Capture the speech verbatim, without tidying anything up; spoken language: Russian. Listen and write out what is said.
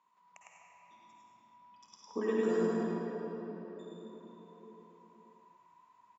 хулиган